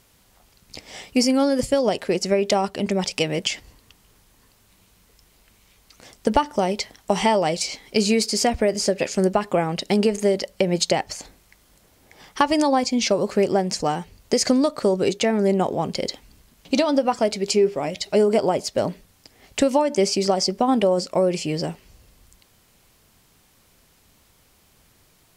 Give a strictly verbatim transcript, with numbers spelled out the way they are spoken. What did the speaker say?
Using only the fill light creates a very dark and dramatic image. The backlight, or hair light, is used to separate the subject from the background and give the image depth. Having the light in shot will create lens flare. This can look cool but is generally not wanted. You don't want the backlight to be too bright or you'll get light spill. To avoid this, use lights with barn doors or a diffuser.